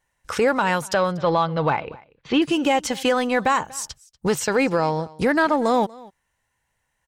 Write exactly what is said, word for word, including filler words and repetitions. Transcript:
Clear milestones along the way so you can get to feeling your best. With Cerebral, you're not alone.